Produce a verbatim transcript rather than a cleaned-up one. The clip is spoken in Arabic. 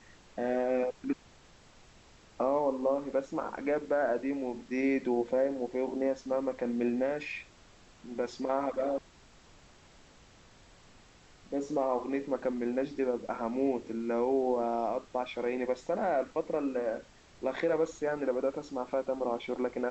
اه. آه والله بسمع حاجات بقى قديم وجديد وفاهم، وفي اغنيه اسمها ما كملناش بسمعها بقى. بسمع اغنيه ما كملناش دي ببقى هموت، اللي هو اقطع شراييني. بس انا الفتره ال- الاخيره بس يعني اللي بدات اسمع فيها تامر عاشور، لكن